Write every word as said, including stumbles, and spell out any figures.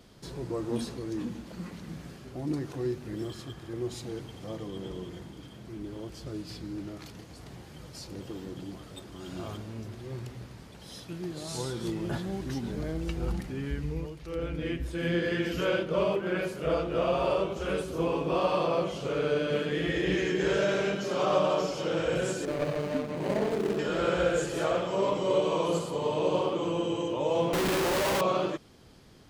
Blagoslovi one koji prinose, prinose darove ove, u ime Oca i Sina, Svetoga Duha. Amin. Svi mučenici, že dobre stradalčestvo vaše i vjenčaše jako Gospodu,